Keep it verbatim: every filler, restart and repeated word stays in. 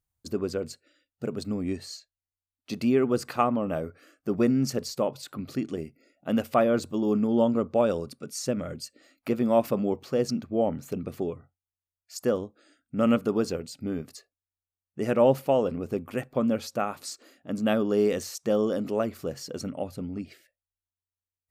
the wizards, but it was no use. Jadir was calmer now. The winds had stopped completely, and the fires below no longer boiled but simmered, giving off a more pleasant warmth than before. Still, none of the wizards moved. They had all fallen with a grip on their staffs, and now lay as still and lifeless as an autumn leaf.